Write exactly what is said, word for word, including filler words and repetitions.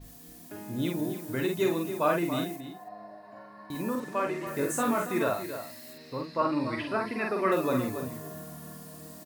ನೀವು ಬೆಳಿಗ್ಗೆ ಒಂದು ಪಾಡಿಲಿ ಇನ್ನೊಂದು ಪಾಡಿಲಿ ಕೆಲಸ ಮಾಡ್ತೀರಾ, ಸ್ವಲ್ಪನೂ ವಿಶ್ರಾಂತಿನೇ ತಗೊಳ್ಳಲ್ವಾ ನೀವು?